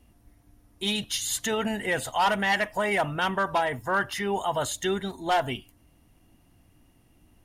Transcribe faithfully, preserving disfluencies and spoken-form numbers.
Each student is automatically a member by virtue of a student levy.